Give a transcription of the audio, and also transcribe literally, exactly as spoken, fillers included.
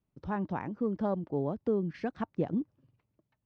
thoang thoảng hương thơm của tương rất hấp dẫn.